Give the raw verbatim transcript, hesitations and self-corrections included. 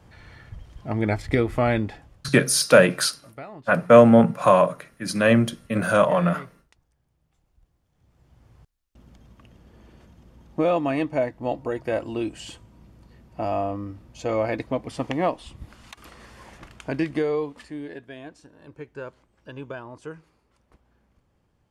I'm going to have to go find... Get Stakes at Belmont Park is named in her honor. Well, my impact won't break that loose. Um, so I had to come up with something else. I did go to Advance and picked up a new balancer.